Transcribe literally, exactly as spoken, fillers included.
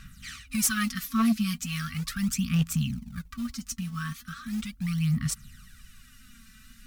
who signed a five-year deal in twenty eighteen, reported to be worth one hundred million dollars.